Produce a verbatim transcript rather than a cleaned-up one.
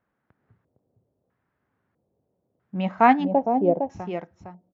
механика сердца